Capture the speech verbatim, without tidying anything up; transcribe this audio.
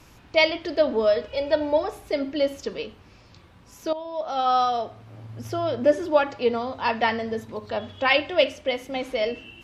tell it to the world in the most simplest way. So uh, so this is what, you know, I've done in this book. I've tried to express myself